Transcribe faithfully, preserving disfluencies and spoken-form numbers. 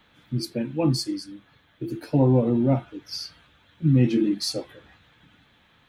He spent one season with the Colorado Rapids in Major League Soccer.